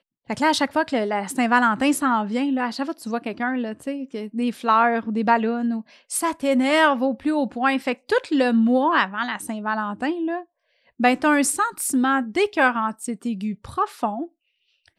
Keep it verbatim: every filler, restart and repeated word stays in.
Fait que là, à chaque fois que le, la Saint-Valentin s'en vient, là, à chaque fois que tu vois quelqu'un, là, tu sais, des fleurs ou des ballons, ou, ça t'énerve au plus haut point. Fait que tout le mois avant la Saint-Valentin, là, ben, t'as un sentiment d'écœurantite aiguë profond